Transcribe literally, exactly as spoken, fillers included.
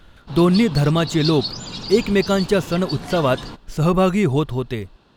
दोन्ही धर्माचे लोक एकमेकांच्या सण उत्सवात सहभागी होत होते.